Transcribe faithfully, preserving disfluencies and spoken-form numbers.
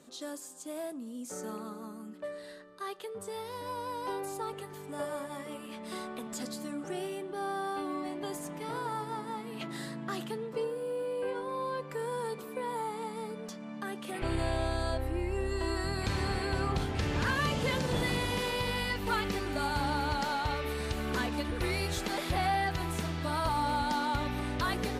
Just any song. I can dance, I can fly, and touch the rainbow in the sky. I can be your good friend. I can love you. I can live, I can love. I can reach the heavens above. I can